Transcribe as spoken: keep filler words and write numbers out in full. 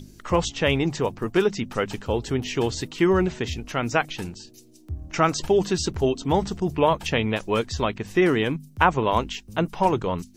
cross-chain interoperability protocol to ensure secure and efficient transactions. Transporter supports multiple blockchain networks like Ethereum, Avalanche, and Polygon,